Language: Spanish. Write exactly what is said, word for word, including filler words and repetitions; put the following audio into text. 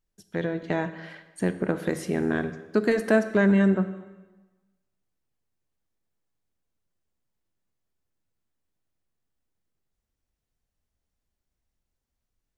Espero ya ser profesional. ¿Tú qué estás planeando?